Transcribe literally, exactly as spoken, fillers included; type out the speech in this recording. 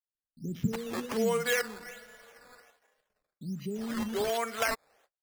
Hold them. Don't like